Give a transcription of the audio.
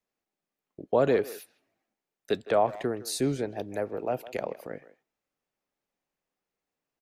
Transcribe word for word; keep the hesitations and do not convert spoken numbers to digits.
What if the Doctor and Susan had never left Gallifrey?